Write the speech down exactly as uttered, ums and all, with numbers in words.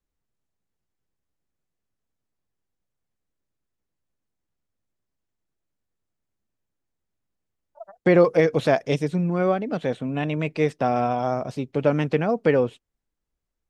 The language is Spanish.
Pero, eh, o sea, ese es un nuevo anime, o sea, es un anime que está así totalmente nuevo, pero